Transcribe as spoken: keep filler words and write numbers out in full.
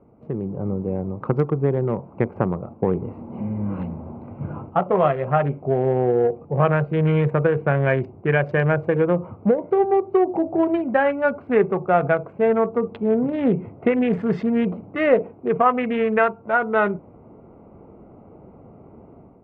趣味なので、あの家族連れのお客様が多いですね。はい、あとはやはりこうお話に里吉さんが言ってらっしゃいましたけど、もともとここに大学生とか学生の時にテニスしに来て、でファミリーになったなんて